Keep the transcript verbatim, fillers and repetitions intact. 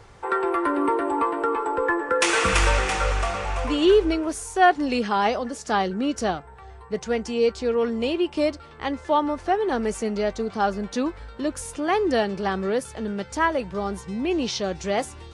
The evening was certainly high on the style meter. The twenty-eight-year-old Navy kid and former Femina Miss India two thousand two looks slender and glamorous in a metallic bronze mini shirt dress